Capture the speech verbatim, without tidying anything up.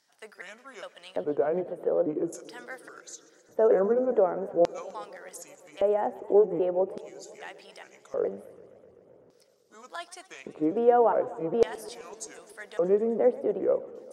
The grand reopening of the dining facility is September first. So airmen in the dorms will no longer receive V A S or be able to use V I P dining cards. We would like to thank B O I C B S Channel two for donating their studio